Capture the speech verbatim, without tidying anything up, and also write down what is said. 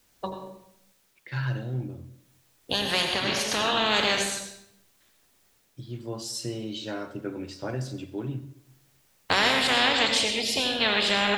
Caramba! Inventam histórias. E você já teve alguma história assim de bullying? Ah, eu já, já tive sim, eu já